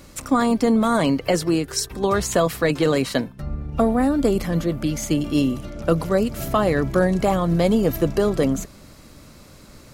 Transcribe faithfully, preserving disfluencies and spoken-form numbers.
client in mind as we explore self-regulation. Around eight hundred B C E, a great fire burned down many of the buildings